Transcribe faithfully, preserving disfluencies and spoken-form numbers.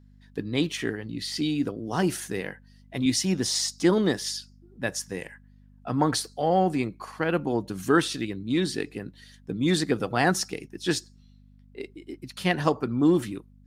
the nature and you see the life there and you see the stillness that's there amongst all the incredible diversity in music and the music of the landscape. It's just, it, it can't help but move you.